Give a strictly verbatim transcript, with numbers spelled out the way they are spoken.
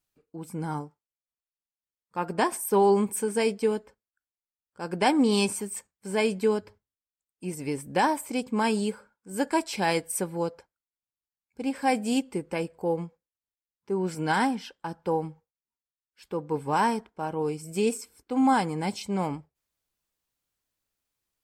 узнал. Когда солнце зайдет, когда месяц взойдет, и звезда средь моих закачается вот. Приходи ты тайком, ты узнаешь о том, что бывает порой здесь в тумане ночном.